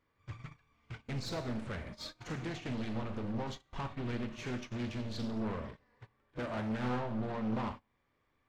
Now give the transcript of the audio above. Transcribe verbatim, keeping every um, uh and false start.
In southern France, traditionally one of the most populated church regions in the world, there are now more mosques